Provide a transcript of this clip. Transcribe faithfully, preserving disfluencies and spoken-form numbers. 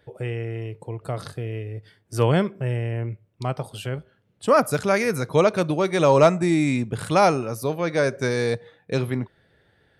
כל כך זורם. מה אתה חושב? תשמע, צריך להגיד את זה, כל הכדורגל ההולנדי בכלל, עזוב רגע את ארווין